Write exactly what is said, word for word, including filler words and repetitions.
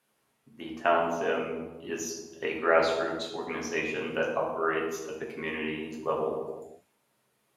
The Townsend is a grassroots organization that operates at the community level.